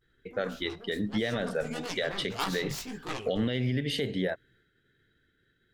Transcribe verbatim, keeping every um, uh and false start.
tekrar geri gelin diyemezler. Bu gerçekçi değil. Onunla ilgili bir şey diyemem.